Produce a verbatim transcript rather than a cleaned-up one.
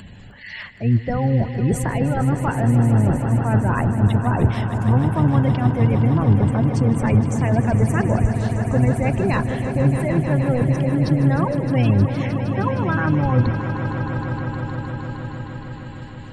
Então, ele saiu lá no quadrado, então, tipo, vai, vamos formando aqui uma teoria bem maluca, sabe? Ele saiu, saiu da cabeça agora. Comecei a criar. Terceiro projeto que a gente não vem. Então, lá no outro